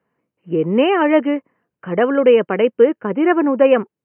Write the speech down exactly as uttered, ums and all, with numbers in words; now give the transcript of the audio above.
என்னே அழகு! கடவுளுடைய படைப்பு கதிரவன் உதயம்.